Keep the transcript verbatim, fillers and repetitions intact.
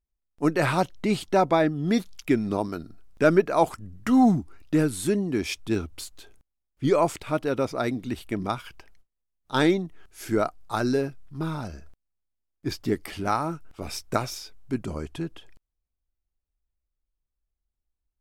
Und er hat dich dabei mitgenommen, damit auch du der Sünde stirbst. Wie oft hat er das eigentlich gemacht? Ein für alle Mal. Ist dir klar, was das bedeutet?